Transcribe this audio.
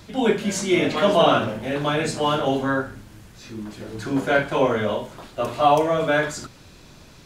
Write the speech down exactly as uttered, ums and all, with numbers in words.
People with P C H, come on, n minus one over two factorial. The power of x